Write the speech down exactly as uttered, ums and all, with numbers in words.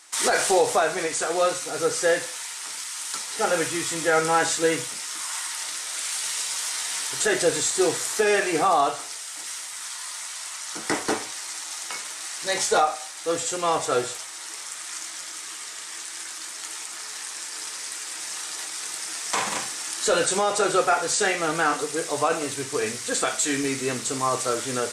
About four or five minutes that was, as I said. It's kind of reducing down nicely. Potatoes are still fairly hard. Next up, those tomatoes. So the tomatoes are about the same amount of, of onions we put in, just like two medium tomatoes, you know.